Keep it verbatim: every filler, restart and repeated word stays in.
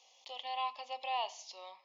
Tornerò a casa presto.